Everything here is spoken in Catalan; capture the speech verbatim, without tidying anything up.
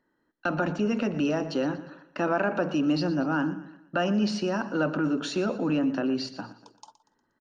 A partir d'aquest viatge, que va repetir més endavant, va iniciar la producció orientalista.